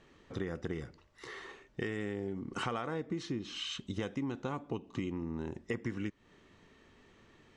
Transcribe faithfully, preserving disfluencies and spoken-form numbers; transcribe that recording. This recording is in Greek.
τρία τρία. Ε, χαλαρά επίσης γιατί μετά από την επιβλητή